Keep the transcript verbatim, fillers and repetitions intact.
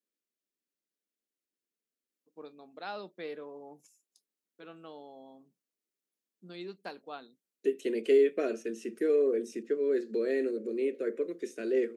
por nombrado, pero, pero no, no he ido tal cual. Tiene que ir, parce, el sitio, el sitio es bueno, es bonito, hay por lo que está lejos.